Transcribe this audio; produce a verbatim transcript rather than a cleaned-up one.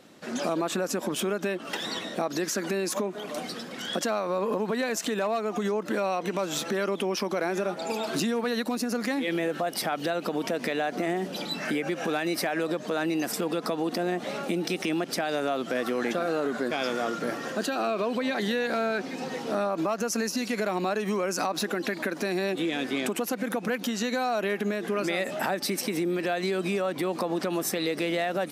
माशाल्लाह से खूबसूरत है, आप देख सकते हैं इसको। अच्छा वो भैया, इसके अलावा अगर कोई और आपके पास पेयर हो तो वो शो कराएं ज़रा। जी वो भैया, ये कौन सी नस्ल के हैं? ये मेरे पास छापदार कबूतर कहलाते हैं। ये भी पुरानी चालों के पुरानी नस्लों के कबूतर हैं। इनकी कीमत चार हज़ार रुपये जोड़ी। चार हज़ार रुपये चार हज़ार रुपये अच्छा बाबू भैया, ये बात असल ऐसी है कि अगर हमारे व्यूअर्स आपसे कांटेक्ट करते हैं जी हाँ जी तो थोड़ा सा फिर कॉपरेट कीजिएगा रेट में थोड़ा सा। हर चीज़ की जिम्मेदारी होगी और जो कबूतर मुझसे लेके जाएगा